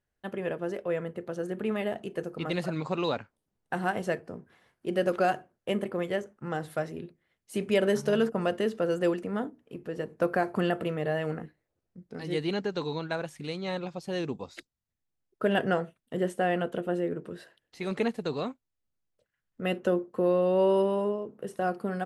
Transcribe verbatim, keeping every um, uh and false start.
la primera fase, obviamente pasas de primera y te toca Y más tienes el fácil. mejor lugar. Ajá, exacto. Y te toca, entre comillas, más fácil. Si pierdes todos los Ah, combates, pasas de última y pues ya te toca con la primera de una. ¿y a Entonces, ti no te tocó con la brasileña en la fase de grupos? con la... No, ella estaba en otra fase de grupos. ¿Sí, con quiénes te tocó? Me tocó, estaba con una